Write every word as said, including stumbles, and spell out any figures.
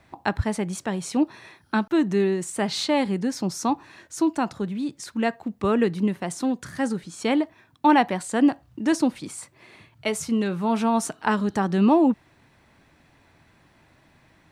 Après sa disparition, un peu de sa chair et de son sang sont introduits sous la coupole d'une façon très officielle, en la personne de son fils. Est-ce une vengeance à retardement ou